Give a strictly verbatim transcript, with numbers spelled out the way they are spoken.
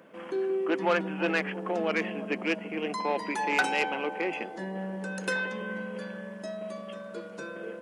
Good morning to the next caller. This is the Grid Healing Call. Please say your name and location.